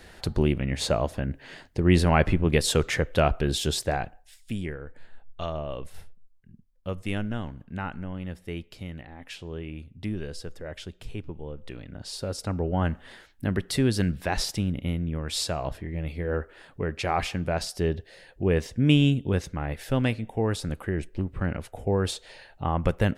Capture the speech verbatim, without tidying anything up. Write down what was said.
to believe in yourself. And the reason why people get so tripped up is just that fear of of the unknown, not knowing if they can actually do this, if they're actually capable of doing this. So that's number one. Number two is investing in yourself. You're going to hear where Josh invested with me, with my filmmaking course and the Careers Blueprint, of course, um, but then